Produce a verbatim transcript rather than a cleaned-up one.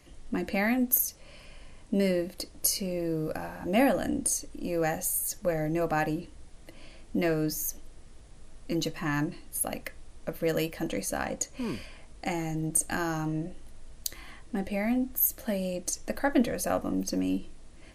My parents moved to uh, Maryland, U S, where nobody knows in Japan. It's like a really countryside. Hmm. And um, my parents played the Carpenters album to me.